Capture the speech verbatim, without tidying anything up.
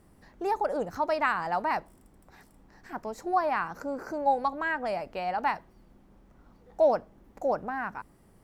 เรียกคนอื่นเข้าไปด่าแล้วแบบหาตัวช่วยอ่ะคือคืองงมากๆเลยอ่ะแกแล้วแบบโกรธโกรธมากอ่ะ